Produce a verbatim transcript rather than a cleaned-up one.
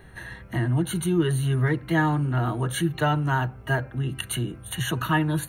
And what you do is you write down uh, what you've done that, that week to, to show kindness